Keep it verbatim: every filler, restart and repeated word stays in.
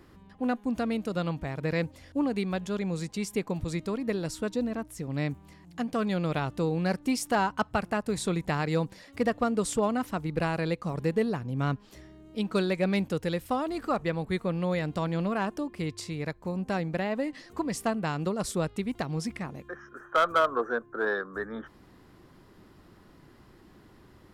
Un appuntamento da non perdere, uno dei maggiori musicisti e compositori della sua generazione. Antonio Onorato, un artista appartato e solitario, che da quando suona fa vibrare le corde dell'anima. In collegamento telefonico abbiamo qui con noi Antonio Onorato, che ci racconta in breve come sta andando la sua attività musicale. Sta andando sempre benissimo.